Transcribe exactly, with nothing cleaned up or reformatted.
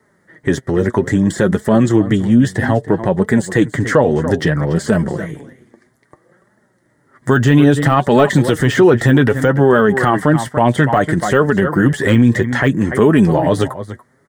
His political team said the funds would be used to help Republicans take control of the General Assembly. Virginia's top elections official attended a February conference sponsored by conservative groups aiming to tighten voting laws